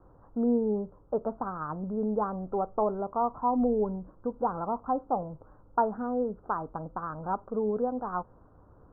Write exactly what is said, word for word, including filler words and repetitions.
มีเอกสารยืนยันตัวตนแล้วก็ข้อมูลทุกอย่างแล้วก็ค่อยส่งไปให้ฝ่ายต่างๆรับรู้เรื่องราว